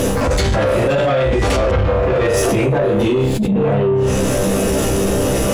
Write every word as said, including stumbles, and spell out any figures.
kita try this out the best thing that you did in life.